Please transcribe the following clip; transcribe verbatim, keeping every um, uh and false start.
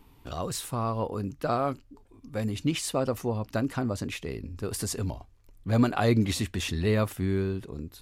rausfahre und da, wenn ich nichts weiter vorhabe, dann kann was entstehen. So ist das immer. Wenn man eigentlich sich ein bisschen leer fühlt und